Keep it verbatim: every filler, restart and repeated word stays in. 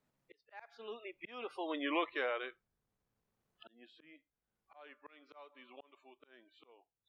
It's absolutely beautiful when you look at it and you see how he brings out these wonderful things. So